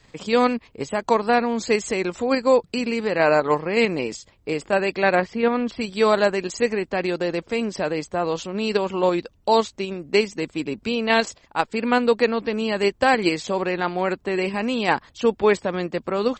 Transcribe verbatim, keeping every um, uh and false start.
región es acordar un cese el fuego y liberar a los rehenes. Esta declaración siguió a la del secretario de Defensa de Estados Unidos, Lloyd Austin, desde Filipinas, afirmando que no tenía detalles sobre la muerte de Haniyeh, supuestamente producto